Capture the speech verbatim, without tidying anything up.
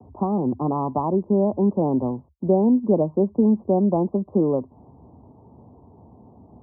Time on our body care and candles. Then get a fifteen stem bunch of tulips.